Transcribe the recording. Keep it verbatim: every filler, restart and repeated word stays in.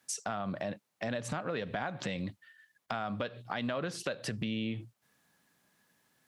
Um, and, and it's not really a bad thing. Um, but I noticed that to be